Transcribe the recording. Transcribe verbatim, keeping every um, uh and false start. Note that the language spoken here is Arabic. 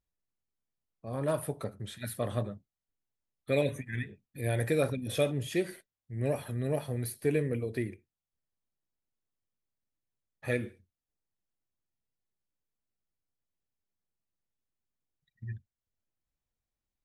اه لا فكك، مش عايز فرهدة. خلاص يعني يعني كده هتبقى شرم الشيخ، نروح نروح ونستلم من الاوتيل. حلو.